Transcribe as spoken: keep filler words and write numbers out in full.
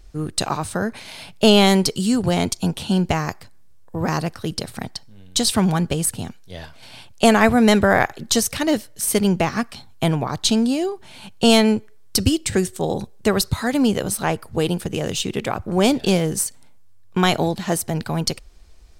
to offer, and you went and came back radically different mm. just from one base camp. Yeah. And I remember just kind of sitting back and watching you, and to be truthful, there was part of me that was like waiting for the other shoe to drop. When is my old husband going to